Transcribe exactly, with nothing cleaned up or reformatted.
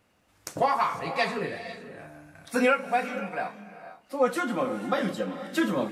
夸哈，你干什么来？这女儿不管就这么不了。这我就这么没有结嘛，就这么。